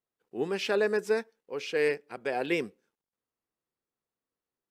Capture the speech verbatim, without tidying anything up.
הוא משלם את זה, או שהבעלים